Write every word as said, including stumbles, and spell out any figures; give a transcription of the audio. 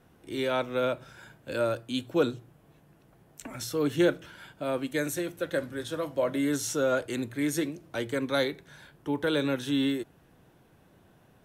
A are uh, uh, equal. So here uh, we can say if the temperature of body is uh, increasing, I can write total energy